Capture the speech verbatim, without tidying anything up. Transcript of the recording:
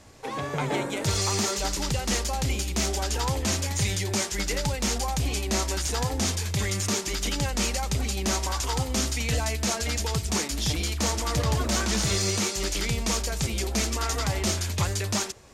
And yeah, yeah, and girl, I coulda never leave you alone. See you every day when you walk in, I'm a zone. Prince to be king, I need a queen of my own. Feel like Holly Buds when she come around. You see me in your dream, but I see you in my ride. On the